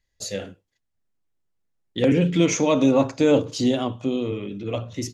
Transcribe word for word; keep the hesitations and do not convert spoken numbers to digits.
série. Il y a juste le choix des acteurs qui est un peu de l'actrice